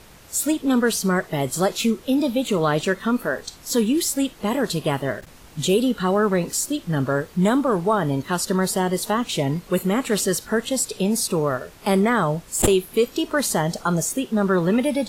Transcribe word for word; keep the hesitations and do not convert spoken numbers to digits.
Sleep Number smart beds let you individualize your comfort, so you sleep better together. J D Power ranks Sleep Number number one in customer satisfaction with mattresses purchased in-store. And now, save fifty percent on the Sleep Number limited